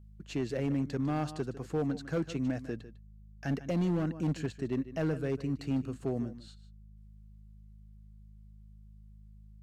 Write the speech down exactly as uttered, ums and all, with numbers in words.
which is aiming to master the performance coaching method, and anyone interested in elevating team performance.